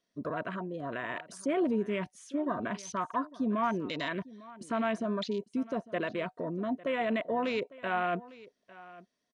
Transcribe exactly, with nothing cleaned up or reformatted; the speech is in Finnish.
tulee tähän mieleen. Selviytyjät Suomessa, Aki Manninen sanoi semmoisia tytötteleviä kommentteja, ja ne oli... Äh,